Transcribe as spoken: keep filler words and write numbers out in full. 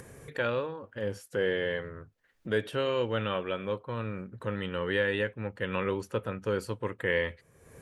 complicado, este, de hecho, bueno, hablando con, con mi novia, ella como que no le gusta tanto eso porque